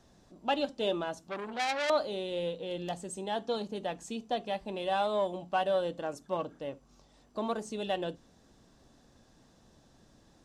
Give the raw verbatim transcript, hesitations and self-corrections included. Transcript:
Varios temas. Por un lado, eh, el asesinato de este taxista que ha generado un paro de transporte. ¿Cómo recibe la noticia?